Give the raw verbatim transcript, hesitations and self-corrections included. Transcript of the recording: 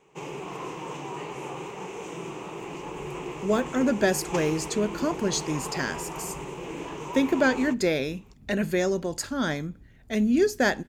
What are the best ways to accomplish these tasks? Think about your day and available time and use that